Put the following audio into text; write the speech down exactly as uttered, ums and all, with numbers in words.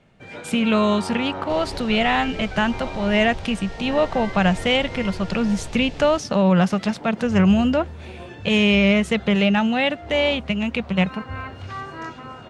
Si los ricos tuvieran eh, tanto poder adquisitivo como para hacer que los otros distritos o las otras partes del mundo eh, se peleen a muerte y tengan que pelear por